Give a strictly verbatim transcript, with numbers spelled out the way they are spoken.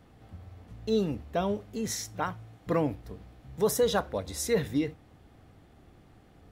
Então está pronto. Você já pode servir